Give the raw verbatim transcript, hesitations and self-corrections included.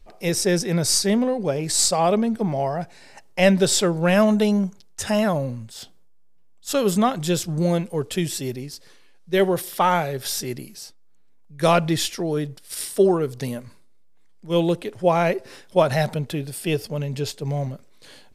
It says, in a similar way, Sodom and Gomorrah and the surrounding towns. So it was not just one or two cities. There were five cities. God destroyed four of them. We'll look at why what happened to the fifth one in just a moment.